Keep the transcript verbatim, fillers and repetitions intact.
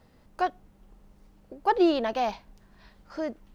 ก็ก็ดีนะแกคือ